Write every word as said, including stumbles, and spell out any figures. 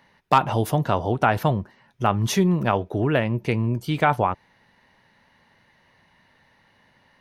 八號風球好大風，林村牛牯嶺徑依家橫